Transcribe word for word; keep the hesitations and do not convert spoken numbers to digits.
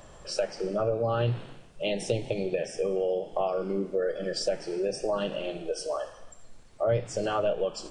intersects with another line. And same thing with this. It will uh, remove where it intersects with this line and this line. Alright, so now that looks